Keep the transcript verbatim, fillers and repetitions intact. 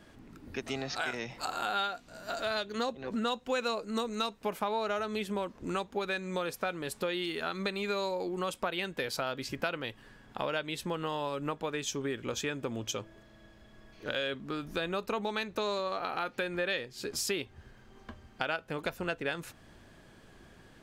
que tienes que... Uh, uh, uh, no, no, no puedo, no, no, por favor, ahora mismo no pueden molestarme. Estoy, han venido unos parientes a visitarme. Ahora mismo no, no podéis subir, lo siento mucho. Eh, en otro momento atenderé, sí. Ahora tengo que hacer una tirada en...